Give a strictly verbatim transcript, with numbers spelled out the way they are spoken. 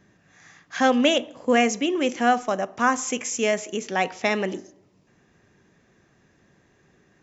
Her maid, who has been with her for the past six years, is like family.